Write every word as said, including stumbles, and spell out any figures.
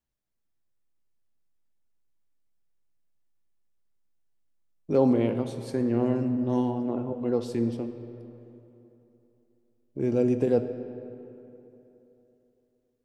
De Homero, sí señor, no, no es Homero Simpson. De la literatura.